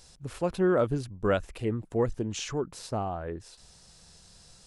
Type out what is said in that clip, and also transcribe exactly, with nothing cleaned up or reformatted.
The flutter of his breath came forth in short sighs.